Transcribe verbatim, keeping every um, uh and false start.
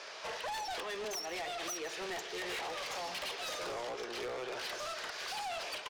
Det var ju månader egentligen mer för de äter ju redan. Ja, det gör det.